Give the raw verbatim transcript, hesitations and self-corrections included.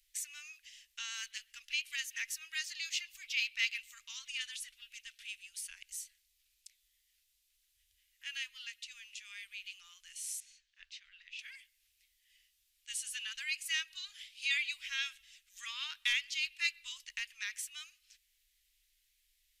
maximum, uh, the complete res maximum resolution for JPEG, and for all the others it will be the preview size. And I will let you enjoy reading all this at your leisure. This is another example. Here you have RAW and JPEG both at maximum.